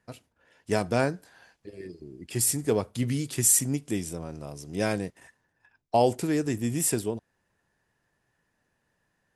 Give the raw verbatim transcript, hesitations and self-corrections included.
Ya ben e, kesinlikle bak Gibi'yi kesinlikle izlemen lazım. Yani altı veya da yedi sezon